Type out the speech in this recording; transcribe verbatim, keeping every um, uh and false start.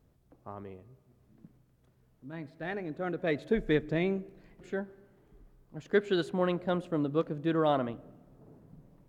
Amen. Remain standing and turn to page two fifteen. Scripture. Our scripture this morning comes from the book of Deuteronomy.